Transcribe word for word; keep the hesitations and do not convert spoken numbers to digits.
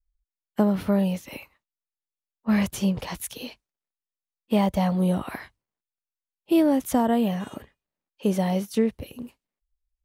I'm up for anything. We're a team, Ketsuki. Yeah, damn we are. He lets out a yawn, his eyes drooping.